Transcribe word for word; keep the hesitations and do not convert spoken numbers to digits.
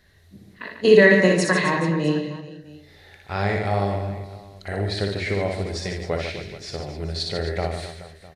Peter, thanks for having me. I um I always start the show off with the same question, so I'm gonna start it off